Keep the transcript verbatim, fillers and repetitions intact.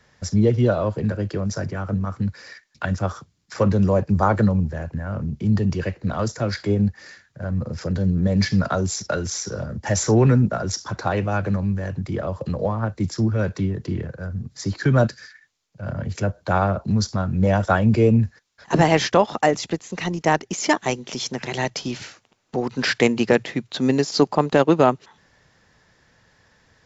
was wir hier auch in der Region seit Jahren machen, einfach von den Leuten wahrgenommen werden, ja, in den direkten Austausch gehen, ähm, von den Menschen als, als äh, Personen, als Partei wahrgenommen werden, die auch ein Ohr hat, die zuhört, die, die ähm, sich kümmert. Äh, ich glaube, da muss man mehr reingehen. Aber Herr Stoch als Spitzenkandidat ist ja eigentlich ein relativ bodenständiger Typ, zumindest so kommt er rüber.